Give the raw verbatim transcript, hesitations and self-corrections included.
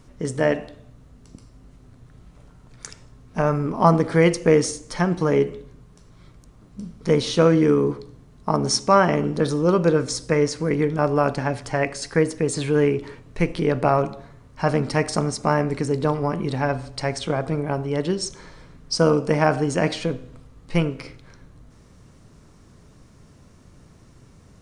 is that um, on the CreateSpace template, they show you on the spine, there's a little bit of space where you're not allowed to have text. CreateSpace is really picky about having text on the spine because they don't want you to have text wrapping around the edges. So they have these extra pink